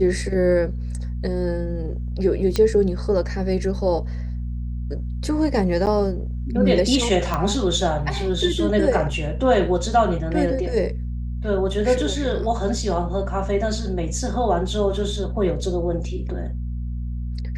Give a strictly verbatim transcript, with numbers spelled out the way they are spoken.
就是，嗯，有有些时候你喝了咖啡之后，呃就会感觉到有点低你的消血糖是不是啊？你是不哎，对是说那个感对对，觉？对，我知道你的那对个点。对对，对，我觉得就是的，是的。是我很喜欢喝咖啡，但是每次喝完之后就是会有这个问题。对，